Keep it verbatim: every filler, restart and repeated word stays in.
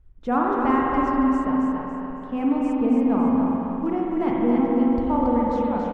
John Baptist himself, camel skin and all, would have met with an intolerant shrug.